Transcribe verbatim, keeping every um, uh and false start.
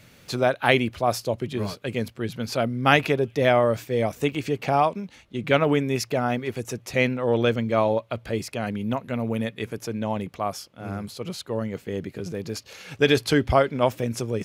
to that eighty plus stoppages right. against Brisbane. So make it a dour affair. I think if you're Carlton, you're going to win this game if it's a ten or eleven goal a piece game. You're not going to win it if it's a ninety plus um, mm. sort of scoring affair because they're just they're just too potent offensively.